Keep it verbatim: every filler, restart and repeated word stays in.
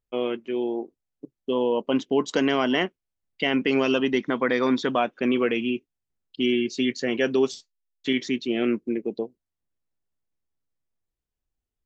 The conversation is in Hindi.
अ, जो तो अपन स्पोर्ट्स करने वाले हैं, कैंपिंग वाला भी देखना पड़ेगा, उनसे बात करनी पड़ेगी कि सीट्स हैं क्या, दो सीट्स ही चाहिए उन अपने को तो।